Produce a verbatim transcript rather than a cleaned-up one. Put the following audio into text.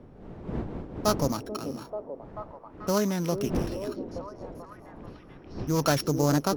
Pakomatkalla. Toinen logikirja. Julkaistu vuonna